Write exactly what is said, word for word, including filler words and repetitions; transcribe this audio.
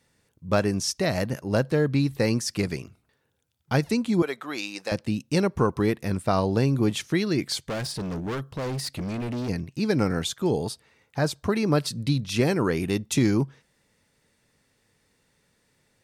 but instead let there be thanksgiving. I think you would agree that the inappropriate and foul language freely expressed in the workplace, community, and even in our schools has pretty much degenerated to